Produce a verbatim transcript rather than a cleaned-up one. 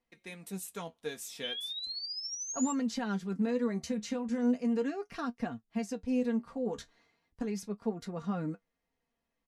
Get them to stop this shit. A woman charged with murdering two children in the Ruakaka has appeared in court. Police were called to a home